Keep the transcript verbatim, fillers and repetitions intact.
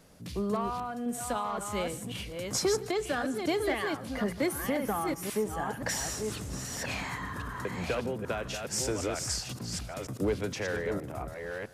Lawn sausage. Two fizzums, dizzum, because this sizzum sizzux. Double Dutch sizzux with a cherry on top.